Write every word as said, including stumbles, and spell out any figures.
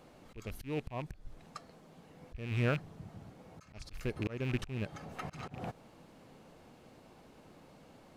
with a fuel pump. Pin here has to fit right in between it.